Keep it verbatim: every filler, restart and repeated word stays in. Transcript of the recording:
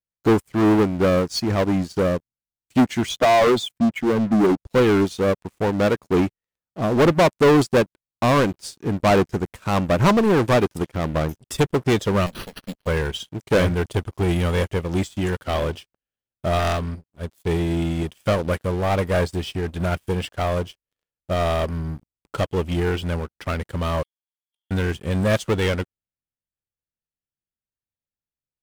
go through and uh, see how these uh, future stars, future N B A players uh, perform medically. Uh, what about those that aren't invited to the combine? How many are invited to the combine? Typically, it's around fifty players. Okay. And they're typically, you know, they have to have at least a year of college. Um, I'd say it felt like a lot of guys this year did not finish college um, a couple of years, and then we're trying to come out. And there's and that's where they under.